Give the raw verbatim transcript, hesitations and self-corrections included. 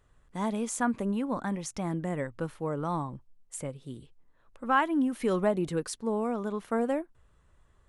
"That is something you will understand better before long," said he, "providing you feel ready to explore a little further."